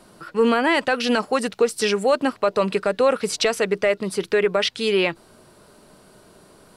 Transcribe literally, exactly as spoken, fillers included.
В Эманае также находят кости животных, потомки которых и сейчас обитают на территории Башкирии.